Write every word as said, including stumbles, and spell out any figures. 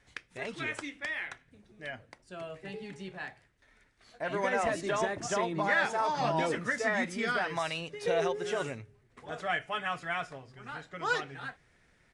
Thank you. Classy fan. Yeah. So thank you, Deepak. Everyone else, don't, don't buy us alcohol. No. Instead, use that money to help the children. That's right. Funhouse are assholes because they're just going to fund it.